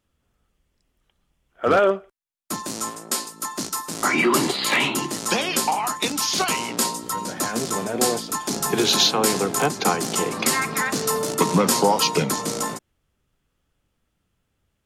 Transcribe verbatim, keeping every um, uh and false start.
Hello? Are you insane? They are insane. In the hands of an adolescent. It is a cellular peptide cake. With Red frosting.